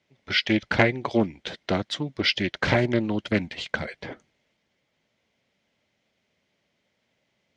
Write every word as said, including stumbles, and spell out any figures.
Besteht kein Grund, dazu besteht keine Notwendigkeit.